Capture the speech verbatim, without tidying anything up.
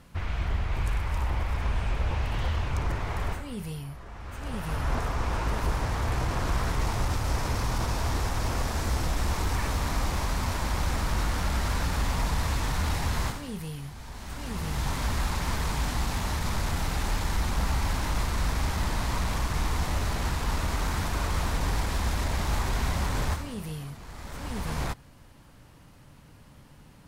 Preview. Preview.